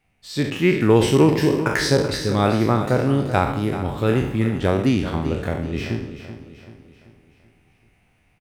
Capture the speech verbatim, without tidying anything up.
street लोसरो چھُ اکثر استعمال یِوان کرنہٕ تاکہِ مُخٲلِف یِن جلدی حملہٕ کرنہٕ نِش